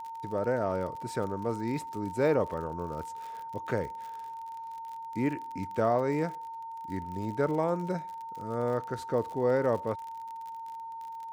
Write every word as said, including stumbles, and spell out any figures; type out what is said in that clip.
reāli jau, tas jau nemaz īsti līdz Eiropai nav nonācis. Ok, ir Itālija, ir Nīderlande, kas kaut ko Eiropā